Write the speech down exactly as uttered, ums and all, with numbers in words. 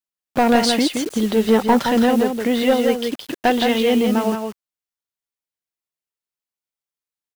Par la suite, il devient entraîneur de plusieurs équipes algériennes et marocaines.